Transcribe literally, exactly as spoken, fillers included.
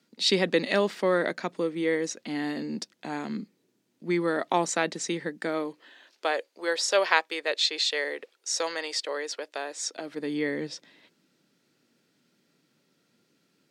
she had been ill for a couple of years, and um, we were all sad to see her go. But we're so happy that she shared so many stories with us over the years.